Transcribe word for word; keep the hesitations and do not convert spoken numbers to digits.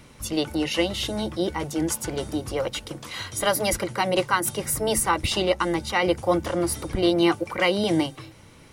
летней женщине и одиннадцатилетней девочке. Сразу несколько американских СМИ сообщили о начале контрнаступления Украины.